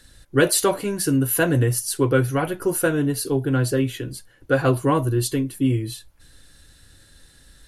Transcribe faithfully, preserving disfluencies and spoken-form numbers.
Red Stockings and the Feminists were both radical feminist organizations, but held rather distinct views.